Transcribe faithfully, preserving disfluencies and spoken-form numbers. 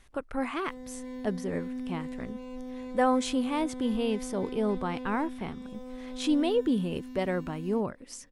"But perhaps," observed Catherine, "though she has behaved so ill by our family, she may behave better by yours."